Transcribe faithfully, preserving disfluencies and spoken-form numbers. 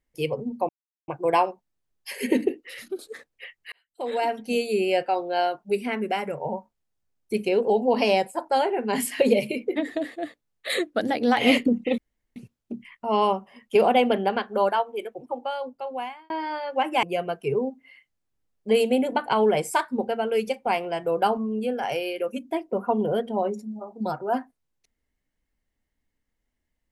chị vẫn còn mặc đồ đông. Hôm qua hôm kia gì còn uh, mười hai mười ba độ. Chị kiểu ủa mùa hè sắp tới rồi mà sao vậy? Vẫn lạnh lạnh. Ờ, kiểu ở đây mình đã mặc đồ đông thì nó cũng không có có quá quá dài, giờ mà kiểu đi mấy nước Bắc Âu lại xách một cái vali chắc toàn là đồ đông với lại đồ high tech đồ không nữa, thôi mệt quá.